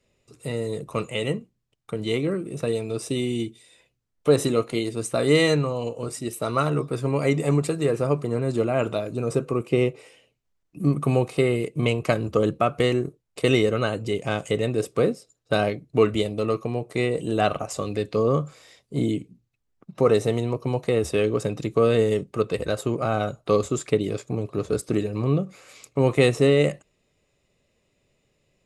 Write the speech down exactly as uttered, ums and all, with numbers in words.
eh, con Eren, con Jaeger, sabiendo si, pues, si lo que hizo está bien o, o si está mal, o pues como hay, hay muchas diversas opiniones. Yo la verdad, yo no sé por qué, mm, como que me encantó el papel que le dieron a, Ye- a Eren después, o sea, volviéndolo como que la razón de todo. Y por ese mismo como que deseo egocéntrico de proteger a su a todos sus queridos, como incluso destruir el mundo. Como que ese